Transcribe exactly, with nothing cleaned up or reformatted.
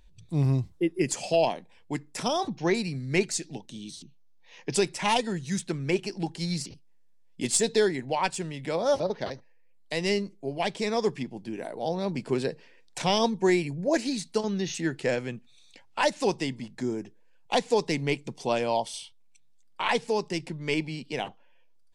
Mm-hmm. It, it's hard. With Tom Brady makes it look easy. It's like Tiger used to make it look easy. You'd sit there, you'd watch him, you'd go, oh, okay. And then, well, why can't other people do that? Well, no, because it, Tom Brady, what he's done this year, Kevin, I thought they'd be good. I thought they'd make the playoffs. I thought they could maybe, you know,